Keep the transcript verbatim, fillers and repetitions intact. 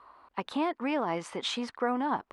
I can't realize that she's grown up.